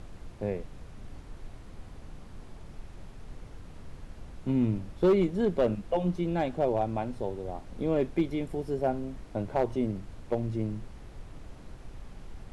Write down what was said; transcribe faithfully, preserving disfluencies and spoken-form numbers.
对，嗯，所以日本东京那一块我还蛮熟的啦，因为毕竟富士山很靠近东京。